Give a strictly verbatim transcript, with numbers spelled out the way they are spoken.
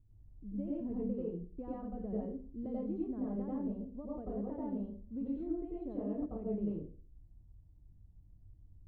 जे घडले त्याबद्दल लज्जित नारदाने व पर्वताने विष्णूचे चरण पकडले.